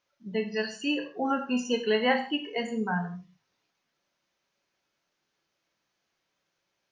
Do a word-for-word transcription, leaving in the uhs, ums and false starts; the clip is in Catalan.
d'exercir un ofici eclesiàstic és invàlid.